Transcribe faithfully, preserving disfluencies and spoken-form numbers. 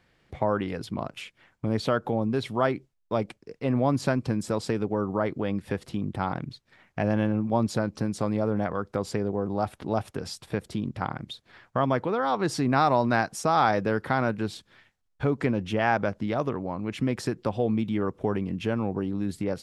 party as much. When they start going this right, like in one sentence, they'll say the word right wing fifteen times. And then in one sentence on the other network, they'll say the word left leftist fifteen times. Where I'm like, well, they're obviously not on that side. They're kind of just poking a jab at the other one, which makes it the whole media reporting in general, where you lose the